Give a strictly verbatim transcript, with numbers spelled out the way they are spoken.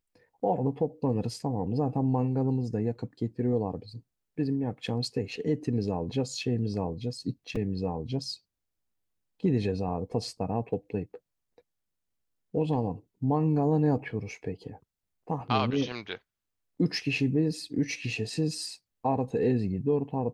Orada toplanırız, tamam mı? Zaten mangalımızı da yakıp getiriyorlar bizim. Bizim yapacağımız tek şey etimizi alacağız, şeyimizi alacağız, içeceğimizi alacağız. Gideceğiz abi tası tarağı toplayıp. O zaman mangala ne atıyoruz peki? Abi Tahmini şimdi üç kişi biz, üç kişi siz, artı Ezgi dört, artı